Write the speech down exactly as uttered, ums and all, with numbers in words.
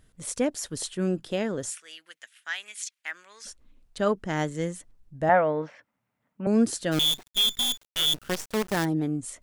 The steps were strewn carelessly with the finest emeralds, topazes, beryls, moonstones, and crystal diamonds.